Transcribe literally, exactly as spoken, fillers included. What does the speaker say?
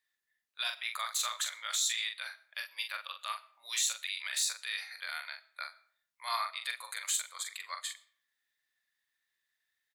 läpi katsauksen myös siitä, että mitä tota, muissa tiimeissä tehdään. Että mä oon itse kokenut sen tosi kivaksi.